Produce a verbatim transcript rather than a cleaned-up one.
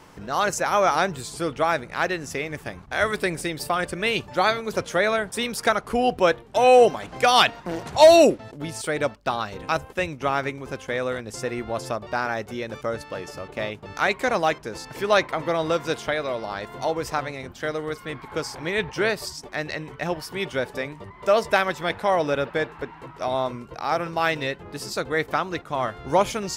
And honestly, I, I'm just still driving. I didn't say anything. Everything seems fine to me. Driving with the trailer seems kind of cool, but oh my god. Oh! We straight up died. I think driving with a trailer in the city was a bad idea in the first place, okay? I kind of like this. I feel like I'm gonna live the trailer life, always having a trailer with me because, I mean, it drifts and, and helps me drifting. It does damage my car a little bit, but um, I don't mind it. This is a great family car. Russians